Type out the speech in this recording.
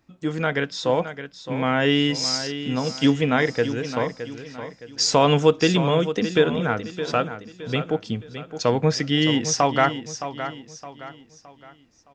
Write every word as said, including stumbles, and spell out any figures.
E o vinagrete só, vinagrete só mas, mas não que o vinagre, quer dizer, só. Quer dizer, só. Só não vou ter limão e tempero nem nada, sabe? Bem pouquinho. Bem pouquinho. Só vou conseguir salgar, salgar, salgar, salgar.